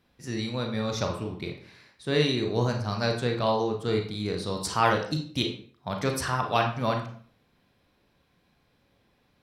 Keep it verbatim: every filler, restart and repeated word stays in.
是因为没有小数点，所以我很常在最高或最低的时候差了一点，哦，就差完完。